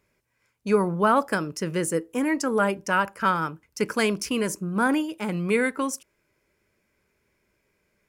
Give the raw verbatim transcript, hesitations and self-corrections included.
You're welcome to visit inner delight dot com to claim Tina's Money and Miracles